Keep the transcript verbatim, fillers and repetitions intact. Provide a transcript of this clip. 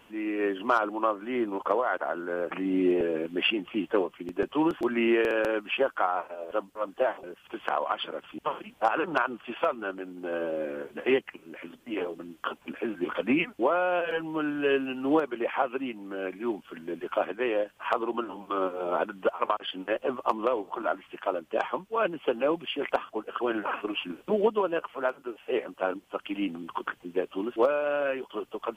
اللي جماعة المناضلين والقواعد على اللي ماشيين فيه توا في نداء تونس، واللي باش يقع الربع نتاعو في تسعة وعشرة في مصري. أعلنا عن انفصالنا من الهياكل الحزبية ومن خط الحزب القديم، والنواب اللي حاضرين اليوم في اللقاء هذايا حضروا منهم عدد أربعة عشر نائب أمضوا كل على الاستقالة نتاعهم، ونستناو باش يلتحقوا الإخوان اللي ما حضروش. وغدوة نقفوا العدد الصحيح نتاع المستقيلين من كتلة نداء تونس، وتقدم